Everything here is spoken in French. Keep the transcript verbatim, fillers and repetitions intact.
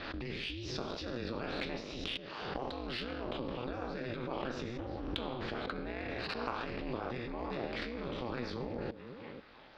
Défi, sortir des horaires classiques. En tant que jeune entrepreneur, vous allez devoir passer beaucoup de temps à vous faire connaître, à répondre à des demandes et à créer votre réseau.